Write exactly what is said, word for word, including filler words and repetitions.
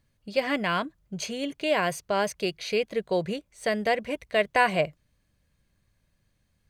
यह नाम झील के आसपास के क्षेत्र को भी संदर्भित करता है।